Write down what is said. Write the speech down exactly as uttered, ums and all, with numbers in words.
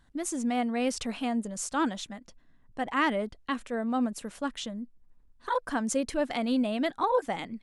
Missus Mann raised her hands in astonishment, but added, after a moment's reflection, "How comes he to have any name at all, then?